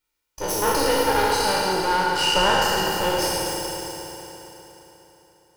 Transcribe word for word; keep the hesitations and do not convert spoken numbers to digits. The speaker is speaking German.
Das Motto der Veranstaltung war „Spart im Volksfest“.